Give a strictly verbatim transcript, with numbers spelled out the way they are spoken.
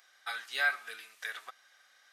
al llarg de l'interval